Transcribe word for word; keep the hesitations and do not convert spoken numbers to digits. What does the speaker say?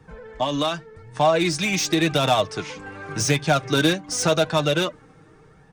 Allah faizli işleri daraltır, zekatları, sadakaları